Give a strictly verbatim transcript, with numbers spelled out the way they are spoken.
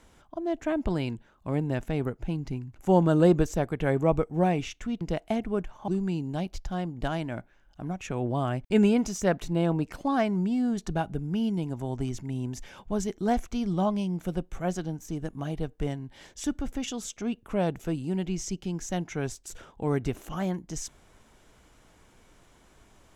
on their trampoline or in their favorite painting. Former Labour Secretary Robert Reich tweeted to Edward Gloomy nighttime diner. I'm not sure why. In The Intercept, Naomi Klein mused about the meaning of all these memes. Was it lefty longing for the presidency that might have been, superficial street cred for unity-seeking centrists, or a defiant dis-